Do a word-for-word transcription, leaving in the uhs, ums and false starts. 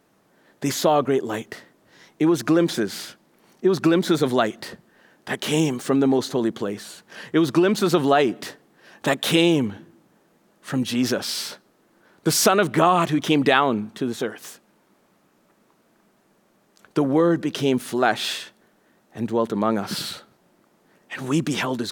they saw a great light. It was glimpses. It was glimpses of light that came from the most holy place. It was glimpses of light that came from Jesus, the Son of God who came down to this earth. The Word became flesh and dwelt among us, and we beheld his